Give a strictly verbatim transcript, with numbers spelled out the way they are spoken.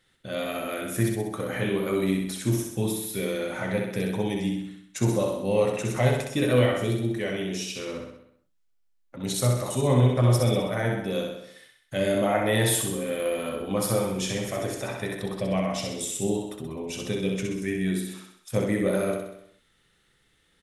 آه، الفيسبوك حلو قوي، تشوف بوست، آه، حاجات كوميدي، تشوف اخبار، تشوف حاجات كتير قوي على الفيسبوك. يعني مش مش ثابته، خصوصا ان انت مثلا لو قاعد آه، مع ناس و- ومثلا مش هينفع تفتح تيك توك طبعا عشان الصوت، ومش هتقدر تشوف فيديوز، فبيبقى